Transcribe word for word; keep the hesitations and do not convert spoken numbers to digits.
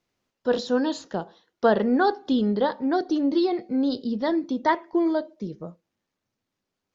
Persones que, per no tindre, no tindrien ni identitat col·lectiva.